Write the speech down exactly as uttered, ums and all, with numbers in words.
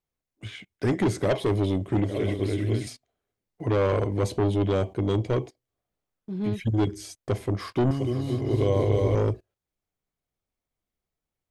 Ich denke, es gab's einfach so 'n Königreich, was so hieß oder was man so da genannt hat. Wie Mhm. viele jetzt davon stimmen oder